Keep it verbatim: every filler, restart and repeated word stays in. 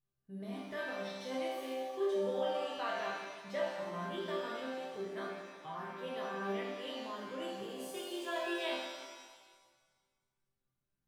मैं तब आश्चर्य से कुछ बोल नहीं पाता जब हमारी कहानियों की तुलना आर के नारायण के मालगुडी डेज से की जाती है।